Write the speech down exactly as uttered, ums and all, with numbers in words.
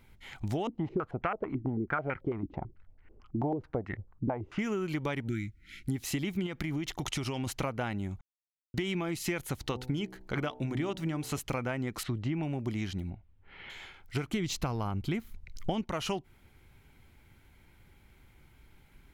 Вот еще цитата из дневника Жаркевича. «Господи, дай силы для борьбы, не всели в меня привычку к чужому страданию. Бей мое сердце в тот миг, когда умрет в нем сострадание к судимому ближнему». Жаркевич талантлив, он прошел